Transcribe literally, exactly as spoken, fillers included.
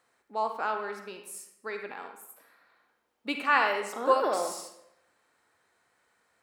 Wallflowers meets Ravenels. Because oh. books